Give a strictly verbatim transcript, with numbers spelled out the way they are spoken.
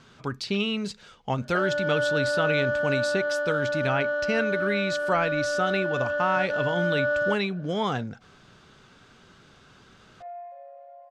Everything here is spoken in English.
For teens on Thursday, mostly sunny and twenty-six. Thursday night, ten degrees. Friday, sunny with a high of only twenty-one.